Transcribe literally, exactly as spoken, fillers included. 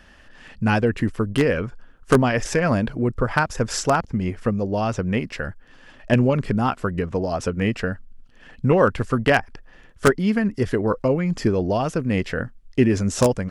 neither to forgive, for my assailant would perhaps have slapped me from the laws of nature, and one cannot forgive the laws of nature, nor to forget, for even if it were owing to the laws of nature, it is insulting